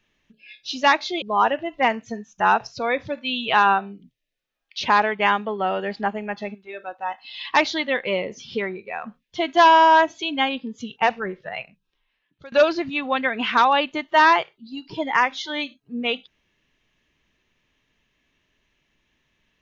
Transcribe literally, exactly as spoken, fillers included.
She's actually a lot of events and stuff. Sorry for the um, chatter down below. There's nothing much I can do about that. Actually, there is. Here you go. Ta-da! See, now you can see everything. For those of you wondering how I did that, you can actually make